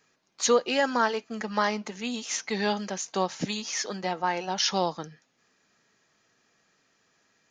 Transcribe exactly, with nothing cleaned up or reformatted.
Zur ehemaligen Gemeinde Wiechs gehören das Dorf Wiechs und der Weiler Schoren.